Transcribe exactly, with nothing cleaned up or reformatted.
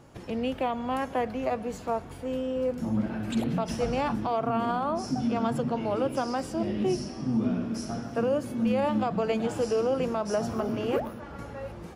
Ini Kama tadi habis vaksin. Vaksinnya oral yang masuk ke mulut sama suntik. Terus dia nggak boleh nyusu dulu lima belas menit.